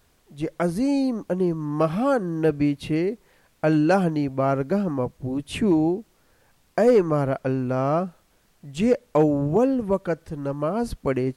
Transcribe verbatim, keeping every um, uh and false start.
જે અઝીમ અને મહાન નબી છે, અલ્લાહની બારગાહમાં પૂછ્યું, એ મારા અલ્લાહ, જે અવ્વલ વખત નમાઝ પડે